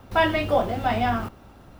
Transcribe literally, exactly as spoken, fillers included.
ปันไปกดได้ไหมอ่ะ